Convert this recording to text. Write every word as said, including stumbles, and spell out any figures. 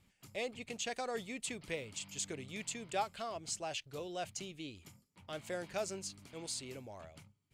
And you can check out our YouTube page. Just go to youtube dot com slash go left T V. I'm Farron Cousins, and we'll see you tomorrow.